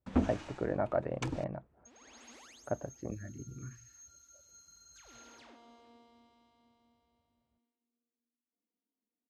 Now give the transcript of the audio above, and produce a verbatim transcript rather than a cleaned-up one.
入ってくる中でみたいな形になります。